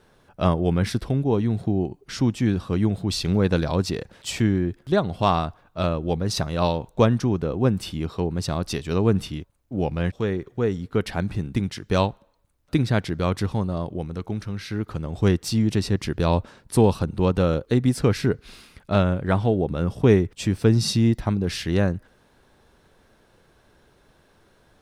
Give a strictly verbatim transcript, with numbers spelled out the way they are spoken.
呃，我们是通过用户数据和用户行为的了解去量化呃我们想要关注的问题和我们想要解决的问题。我们会为一个产品定指标，定下指标之后呢，我们的工程师可能会基于这些指标做很多的 A B 测试，呃，然后我们会去分析他们的实验。